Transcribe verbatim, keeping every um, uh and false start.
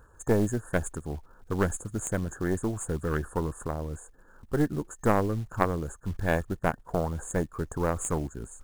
Days of festival, the rest of the cemetery is also very full of flowers, but it looks dull and colourless compared with that corner sacred to our soldiers.